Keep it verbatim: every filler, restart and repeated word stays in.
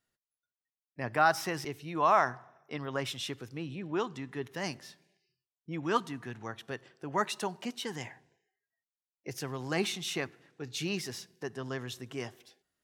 Now, God says if you are in relationship with me, you will do good things. You will do good works, but the works don't get you there. It's a relationship with Jesus that delivers the gift.